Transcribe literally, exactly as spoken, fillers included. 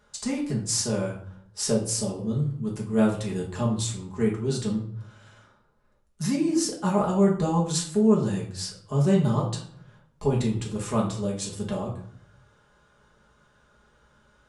"Taken, sir," said Solomon, with the gravity that comes from great wisdom. "These are our dog's forelegs, are they not?" pointing to the front legs of the dog.